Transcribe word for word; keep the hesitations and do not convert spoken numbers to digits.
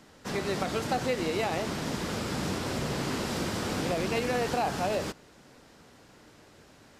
Que le pasó esta serie ya, ¿eh? Mira, viene ahí una detrás, a ver.